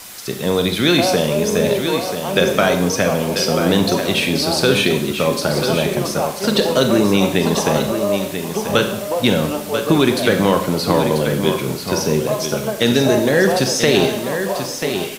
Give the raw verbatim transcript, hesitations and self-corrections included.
And what he's really saying is that really saying that Biden's having some mental issues associated with Alzheimer's and that kind of stuff. Such an ugly, mean thing to say. But, you know, who would expect more from this horrible individual to say that stuff? And then the nerve to say it, nerve to say it.